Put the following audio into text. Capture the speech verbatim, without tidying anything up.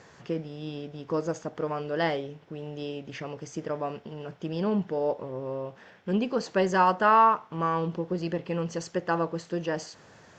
anche di, di cosa sta provando lei, quindi diciamo che si trova un attimino un po', eh, non dico spaesata, ma un po' così perché non si aspettava questo gesto